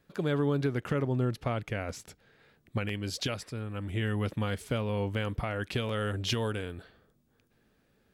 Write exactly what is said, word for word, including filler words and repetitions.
Welcome, everyone, to the Credible Nerds Podcast. My name is Justin, and I'm here with my fellow vampire killer, Jordan.